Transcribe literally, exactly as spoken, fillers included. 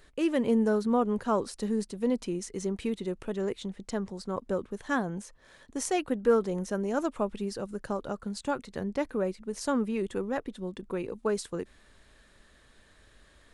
Even in those modern cults to whose divinities is imputed a predilection for temples not built with hands, the sacred buildings and the other properties of the cult are constructed and decorated with some view to a reputable degree of wasteful